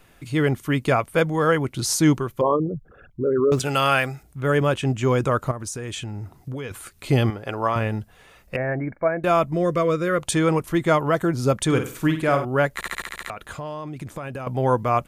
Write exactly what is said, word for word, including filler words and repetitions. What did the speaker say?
here in Freak Out February, which was super fun. Larry Rosen and I very much enjoyed our conversation with Kim and Ryan. And you can find out more about what they're up to and what Freak Out Records is up to at freak out rec dot com. You can find out more about